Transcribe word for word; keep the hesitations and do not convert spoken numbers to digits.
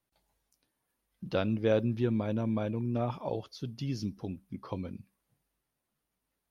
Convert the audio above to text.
Dann werden wir meiner Meinung nach auch zu diesen Punkten kommen.